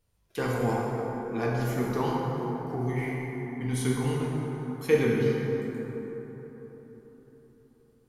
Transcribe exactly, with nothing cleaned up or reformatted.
Cavrois, l'habit flottant, courut, une seconde, près de lui.